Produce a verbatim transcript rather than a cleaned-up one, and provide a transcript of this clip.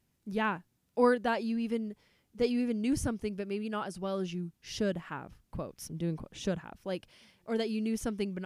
Yeah. Or that you even that you even knew something, but maybe not as well as you should have. Quotes. I'm doing quotes. Should have. Like, or that you knew something, but